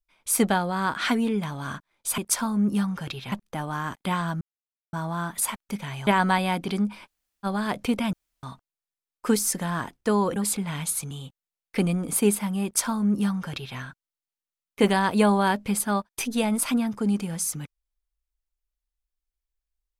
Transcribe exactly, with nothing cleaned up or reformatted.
스바와 하윌라와 사 처음 연거리라. 삽다와 라마와 삽드가요. 라마의 아들은 와 드다니요. 구스가 또 롯을 낳았으니 그는 세상의 처음 연거리라. 그가 여호와 앞에서 특이한 사냥꾼이 되었으므로